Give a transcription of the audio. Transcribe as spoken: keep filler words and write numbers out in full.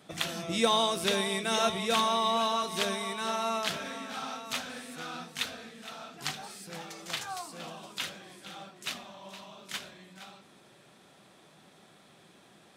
یا زینب یا زینب